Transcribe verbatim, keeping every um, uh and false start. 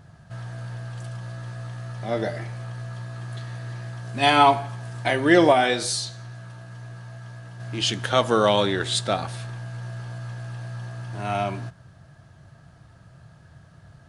Okay. Now, I realize you should cover all your stuff. Um,